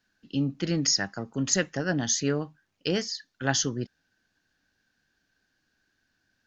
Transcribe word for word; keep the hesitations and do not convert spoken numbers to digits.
Intrínsec al concepte de nació és la sobirania.